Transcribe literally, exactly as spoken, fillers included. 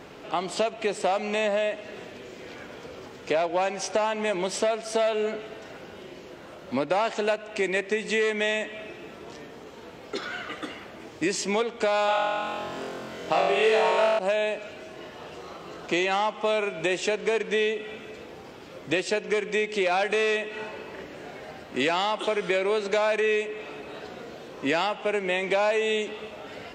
हम सब के सामने है कि अफगानिस्तान में मुसलसल मुदाखलत के नतीजे में इस मुल्क का अब ये हालत है कि यहाँ पर दहशतगर्दी दहशतगर्दी की आड़े, यहाँ पर बेरोज़गारी, यहाँ पर महंगाई,